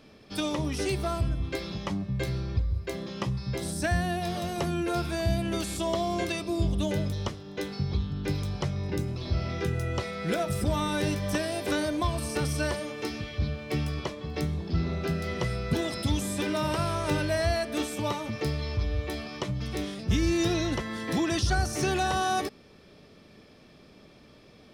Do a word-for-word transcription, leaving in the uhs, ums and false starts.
Tout j'y vole, c'est lever le son des bourdons. Leur foi était vraiment sincère. Pour tout cela allait de soi. Ils voulaient chasser la